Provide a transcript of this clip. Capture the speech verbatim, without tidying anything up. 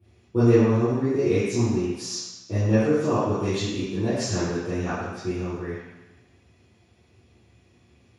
When they were hungry, they ate some leaves, and never thought what they should eat the next time that they happened to be hungry.